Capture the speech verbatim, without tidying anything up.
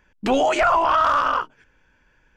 不要啊！